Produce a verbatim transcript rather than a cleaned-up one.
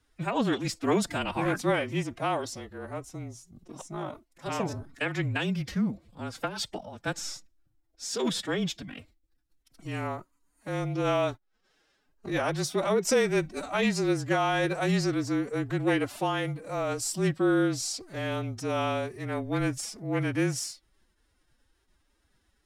Hauser at least throws kind of hard. That's right. He's a power sinker. Hudson's that's not Hudson's power. Averaging ninety-two on his fastball. That's so strange to me. Yeah, and uh, yeah, I just I would say that I use it as a guide. I use it as a, a good way to find uh, sleepers, and uh, you know when it's when it is